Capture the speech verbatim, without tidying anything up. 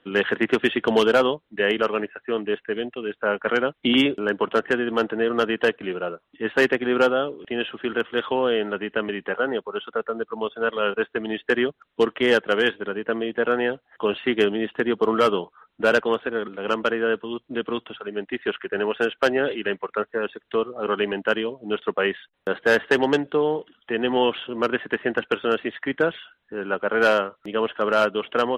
el ejercicio físico moderado, de ahí la organización de este evento, de esta carrera, y la importancia de mantener una dieta equilibrada. Esta dieta equilibrada tiene su fiel reflejo en la dieta mediterránea, por eso tratan de promocionarla desde este ministerio, porque a través de la dieta mediterránea consigue el ministerio, por un lado, dar a conocer la gran variedad de, produ- de productos alimenticios que tenemos en España y la importancia del sector agroalimentario en nuestro país. Hasta este momento tenemos más de setecientas personas inscritas. La carrera, digamos que habrá dos tramos.